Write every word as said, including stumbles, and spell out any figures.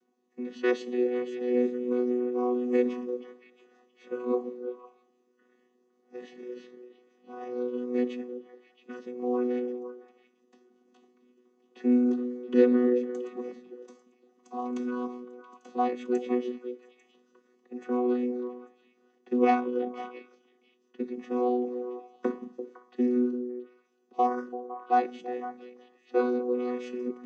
Two dimmers with on and off light switches, controlling two outlets to control two part light stand, so that when I shoot